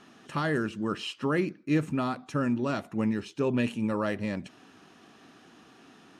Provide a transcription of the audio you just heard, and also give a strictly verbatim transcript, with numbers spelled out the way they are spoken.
tires were straight, if not turned left, when you're still making a right hand turn.